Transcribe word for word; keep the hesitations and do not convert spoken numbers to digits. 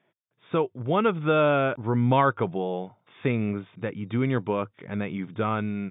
So one of the remarkable things that you do in your book and that you've done